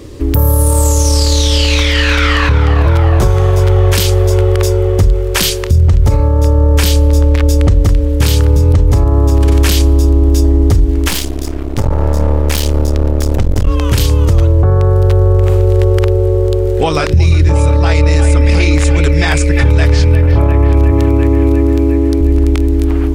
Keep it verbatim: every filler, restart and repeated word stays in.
All I need is a light and some haze with a master collection.